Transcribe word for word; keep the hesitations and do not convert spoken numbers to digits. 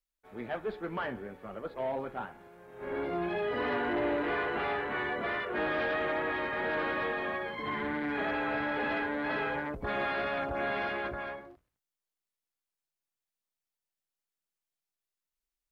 We have this reminder in front of us all the time.